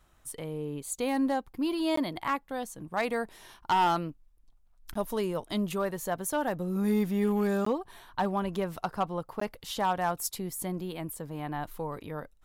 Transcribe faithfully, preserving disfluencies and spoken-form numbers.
She's a stand-up comedian and actress and writer. Um, Hopefully you'll enjoy this episode. I believe you will. I want to give a couple of quick shout outs to Cindy and Savannah for your